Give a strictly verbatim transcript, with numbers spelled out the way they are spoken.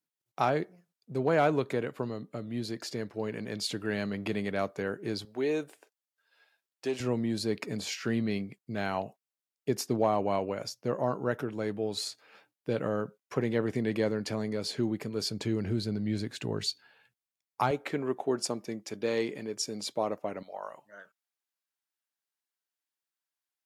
I, the way I look at it from a, a music standpoint and Instagram and getting it out there is with digital music and streaming now, it's the wild, wild west. There aren't record labels that are putting everything together and telling us who we can listen to and who's in the music stores. I can record something today and it's in Spotify tomorrow. Right.